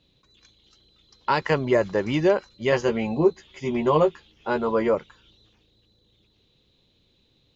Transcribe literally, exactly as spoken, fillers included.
Ha canviat de vida i ha esdevingut criminòleg a Nova York.